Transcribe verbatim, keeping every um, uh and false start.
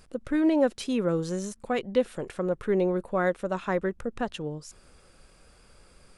The pruning of tea roses is quite different from the pruning required for the hybrid perpetuals.